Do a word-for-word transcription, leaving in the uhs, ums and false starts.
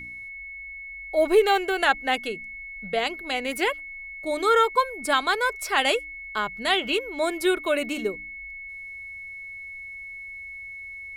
অভিনন্দন আপনাকে! Bank manager কোনওরকম জামানত ছাড়াই আপনার ঋণ মঞ্জুর করে দিল।